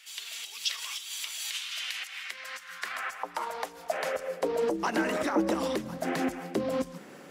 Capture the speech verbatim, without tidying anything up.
Anaricata.